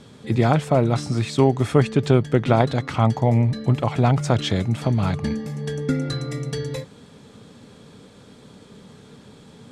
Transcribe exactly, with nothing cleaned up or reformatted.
Im Idealfall lassen sich so gefürchtete Begleiterkrankungen und auch Langzeitschäden vermeiden.